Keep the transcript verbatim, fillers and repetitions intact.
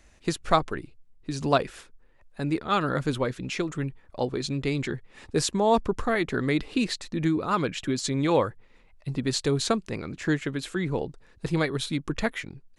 his property, his life, and the honor of his wife and children always in danger, the small proprietor made haste to do homage to his seigneur, and to bestow something on the church of his freehold, that he might receive protection,